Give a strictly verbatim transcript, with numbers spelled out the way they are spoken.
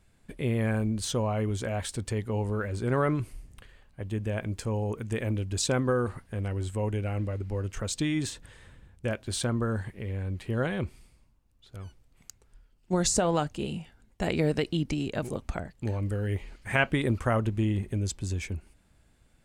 And so I was asked to take over as interim. I did that until the end of December, and I was voted on by the Board of Trustees that December, and here I am. So we're so lucky that you're the E D of Look Park. Well, I'm very happy and proud to be in this position.